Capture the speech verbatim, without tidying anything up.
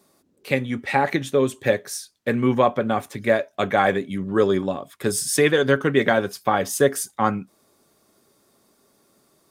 can you package those picks and move up enough to get a guy that you really love? Because say there there could be a guy that's five six on